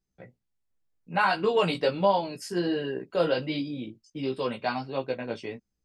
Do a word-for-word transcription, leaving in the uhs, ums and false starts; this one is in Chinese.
那如果你的梦是个人利益，例如说你刚刚说跟那个学